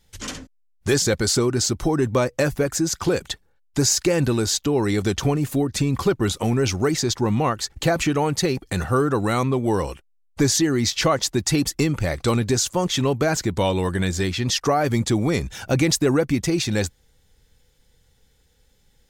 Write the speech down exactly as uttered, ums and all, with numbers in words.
This episode is supported by F X's Clipped, the scandalous story of the twenty fourteen Clippers owner's racist remarks captured on tape and heard around the world. The series charts the tape's impact on a dysfunctional basketball organization striving to win against their reputation as